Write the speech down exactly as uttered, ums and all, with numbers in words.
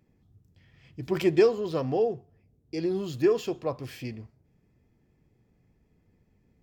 E porque Deus nos amou, Ele nos deu o seu próprio Filho.